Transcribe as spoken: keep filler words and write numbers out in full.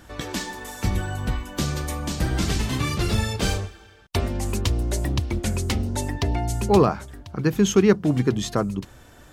Olá, a Defensoria Pública do Estado do